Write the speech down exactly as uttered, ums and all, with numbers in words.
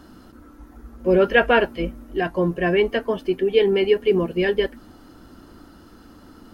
Por otra parte, la compraventa constituye el medio primordial de adquisición.